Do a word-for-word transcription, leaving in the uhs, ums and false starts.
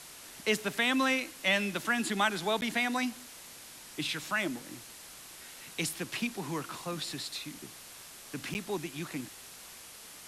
It's the family and the friends who might as well be family. It's your family. It's the people who are closest to you, the people that you can